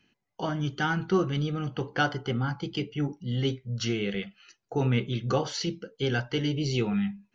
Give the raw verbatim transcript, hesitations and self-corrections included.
Ogni tanto venivano toccate tematiche più "leggere", come il gossip e la televisione.